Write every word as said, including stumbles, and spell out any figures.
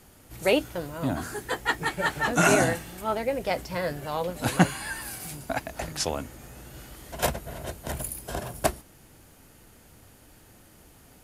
Rate them? Oh, yeah. Oh dear. Well, they're going to get tens, all of them. Excellent.